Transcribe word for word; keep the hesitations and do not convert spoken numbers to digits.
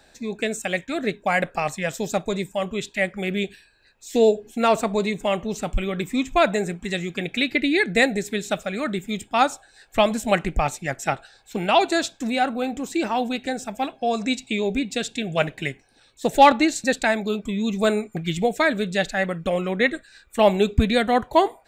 you can select your required paths here. So suppose if you want to extract maybe, so now suppose if you want to shuffle your diffuse path, then simply just you can click it here, then this will shuffle your diffuse paths from this multipass E X R. So now just we are going to see how we can shuffle all these A O B just in one click. So for this, just I am going to use one Gizmo file which just I have downloaded from nukepedia dot com.